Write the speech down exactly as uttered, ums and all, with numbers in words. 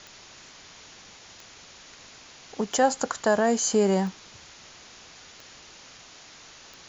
участок вторая серия